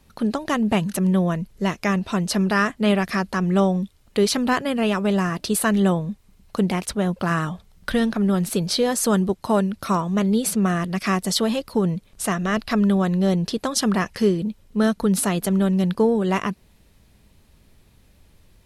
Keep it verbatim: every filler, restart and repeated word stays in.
คุณต้องการแบ่งจำนวนและการผ่อนชำระในราคาต่ำลงหรือชำระในระยะเวลาที่สั้นลงคุณแดดสเวลกล่าวเครื่องคำนวณสินเชื่อส่วนบุคคลของ Money Smart นะคะจะช่วยให้คุณสามารถคำนวณเงินที่ต้องชำระคืนเมื่อคุณใส่จำนวนเงินกู้และอั